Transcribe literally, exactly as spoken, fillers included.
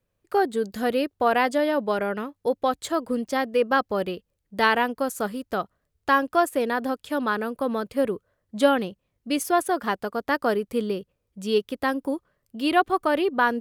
ଏକ ଯୁଦ୍ଧରେ ପରାଜୟ ବରଣ ଓ ପଛଘୁଞ୍ଚା ଦେବା ପରେ ଦାରାଙ୍କ ସହିତ ତାଙ୍କ ସେନାଧ୍ୟକ୍ଷମାନଙ୍କ ମଧ୍ୟରୁ ଜଣେ ବିଶ୍ୱାସଘାତକତା କରିଥିଲେ, ଯିଏକି ତାଙ୍କୁ ଗିରଫ କରି ବାନ୍ଦ୍